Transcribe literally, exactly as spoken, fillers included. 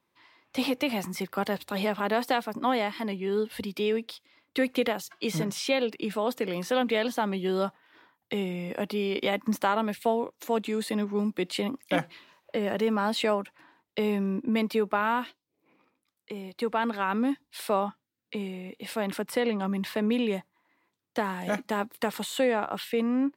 Det kan, det kan jeg sådan set godt abstrahere fra. Det er også derfor, når ja, han er jøde, fordi det er jo ikke det, er jo ikke det der er essentielt mm. i forestillingen, selvom de alle sammen er jøder. Øh, og det, ja, den starter med four, four Jews in a room, bitching. Ja. Øh, og det er meget sjovt. Øh, men det er jo bare øh, det er jo bare en ramme for, øh, for en fortælling om en familie, der, ja. der, der forsøger at finde